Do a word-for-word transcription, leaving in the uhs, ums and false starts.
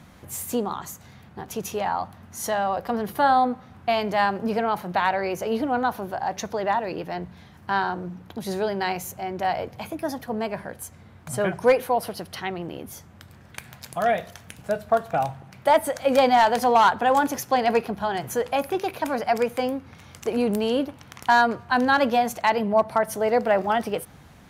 It's C M O S, not T T L. So it comes in foam, and um, you can run off of batteries. You can run off of a triple A battery even, um, which is really nice. And uh, it, I think it goes up to a megahertz. So okay. great for all sorts of timing needs. All right, so that's Parts Pal. That's, yeah, no, there's a lot, but I want to explain every component. So I think it covers everything that you need. Um, I'm not against adding more parts later, but I wanted to get